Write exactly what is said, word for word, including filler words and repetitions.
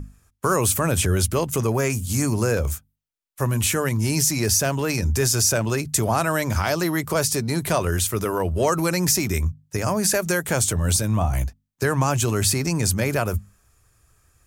Burrow's furniture is built for the way you live. From ensuring easy assembly and disassembly to honoring highly requested new colors for their award-winning seating, they always have their customers in mind. Their modular seating is made out of